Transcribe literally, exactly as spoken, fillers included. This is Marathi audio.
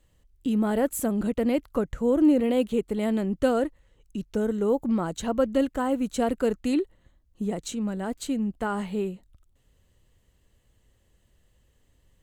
इमारत संघटनेत कठोर निर्णय घेतल्यानंतर इतर लोक माझ्याबद्दल काय विचार करतील याची मला चिंता आहे.